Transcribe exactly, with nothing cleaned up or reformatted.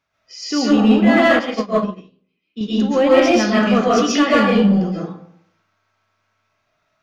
Sugimura responde: y tú eres la mejor chica del mundo.